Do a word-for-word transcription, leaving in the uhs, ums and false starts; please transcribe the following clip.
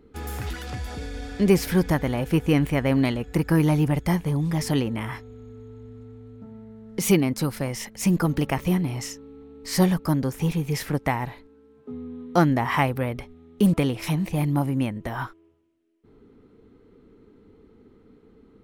Disfruta de la eficiencia de un eléctrico y la libertad de un gasolina. Sin enchufes, sin complicaciones. Solo conducir y disfrutar. Honda Hybrid. Inteligencia en movimiento.